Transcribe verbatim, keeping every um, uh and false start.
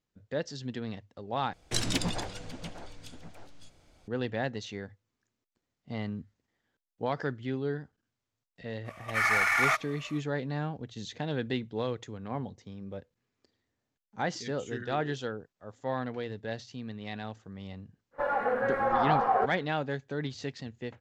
Betts has been doing it a lot. Really bad this year. And Walker Buehler uh, has uh, blister issues right now, which is kind of a big blow to a normal team. But I still, the Dodgers are, are far and away the best team in the N L for me. And, you know, right now they're thirty-six and fifty.